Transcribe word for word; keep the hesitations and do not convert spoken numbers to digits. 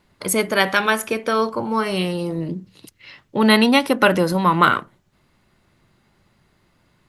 Se trata más que todo como de una niña que perdió a su mamá.